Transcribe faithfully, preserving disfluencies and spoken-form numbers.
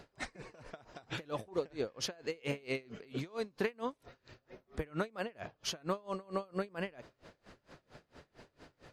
Te lo juro, tío. O sea, de, eh, eh, yo entreno, pero no hay manera. O sea, no, no, no, no hay manera.